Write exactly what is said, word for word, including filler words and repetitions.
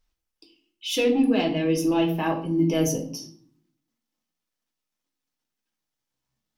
Show me where there is life out in the desert.